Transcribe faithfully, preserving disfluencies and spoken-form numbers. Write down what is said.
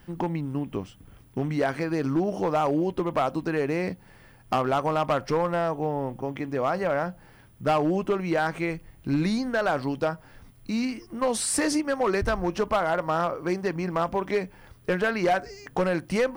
cinco minutos. Un viaje de lujo, da gusto, prepara tu tereré, habla con la patrona, con, con quien te vaya, ¿verdad? Da gusto el viaje, linda la ruta. Y no sé si me molesta mucho pagar más, veinte mil más, porque en realidad con el tiempo